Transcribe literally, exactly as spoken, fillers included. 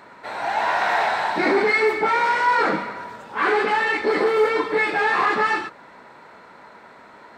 কিছুদিন পর আমাদের কিছু লোককে তারা হঠাৎ